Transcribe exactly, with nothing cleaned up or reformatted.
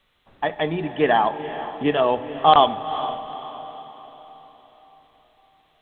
I, I need to get out, you know. Um,